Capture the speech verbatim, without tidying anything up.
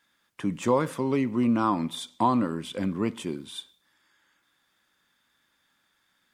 to joyfully renounce honors and riches,